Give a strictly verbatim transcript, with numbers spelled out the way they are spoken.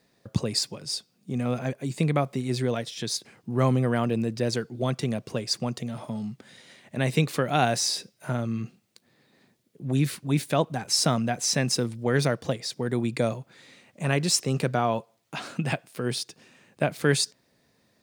place was. You know, I, I think about the Israelites just roaming around in the desert, wanting a place, wanting a home. And I think for us, um, we've we've felt that some, that sense of where's our place? Where do we go? And I just think about that first that first